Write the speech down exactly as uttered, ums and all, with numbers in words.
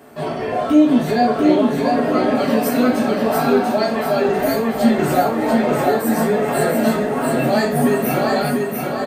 Tudo zero quilômetro, a constante, a constante vai, vai, vai utilizar, utilizar esses vai, vai, vai.